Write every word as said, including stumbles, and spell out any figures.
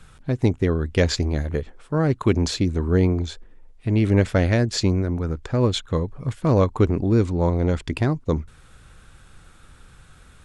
I think they were guessing at it, for I couldn't see the rings, and even if I had seen them with a telescope, a fellow couldn't live long enough to count them.